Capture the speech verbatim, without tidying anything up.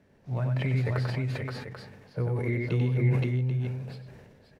one three six three six. So eighty, eighteen.